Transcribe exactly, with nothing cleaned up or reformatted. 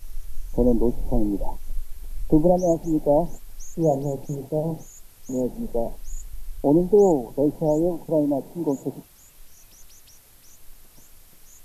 저는 노식상입니다. 두 분 안녕하십니까? 예, 안녕하십니까? 안녕하십니까? 오늘도 러시아의 우크라이나 침공 소식